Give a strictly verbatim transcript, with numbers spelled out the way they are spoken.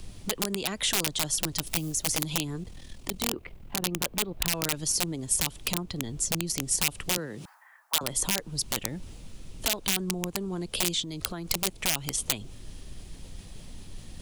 But when the actual adjustment of things was in hand, the Duke, having but little power of assuming a soft countenance and using soft words, while his heart was bitter, felt on more than one occasion inclined to withdraw his thing.